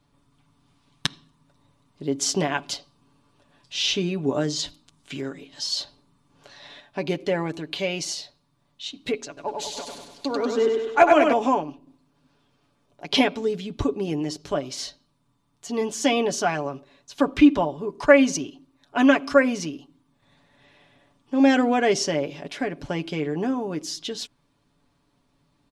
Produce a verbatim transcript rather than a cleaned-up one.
It had snapped. She was furious. I get there with her case. She picks up, oh, throws it. I want to go home. I can't believe you put me in this place. It's an insane asylum. It's for people who are crazy. I'm not crazy. No matter what I say, I try to placate her. No, it's just